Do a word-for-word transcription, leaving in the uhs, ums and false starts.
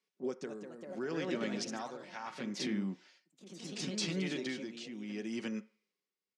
what they're, what they're, what they're really, really doing is now they're having to continue, continue to do the Q E at even